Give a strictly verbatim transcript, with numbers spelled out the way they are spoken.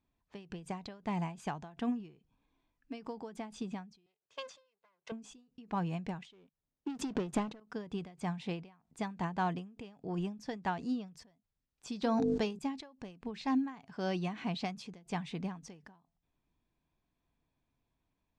为北加州带来小到中雨。美国国家气象局天气预报中心预报员表示，预计北加州各地的降水量将达到 零点五英寸到一英寸，其中北加州北部山脉和沿海山区的降水量最高。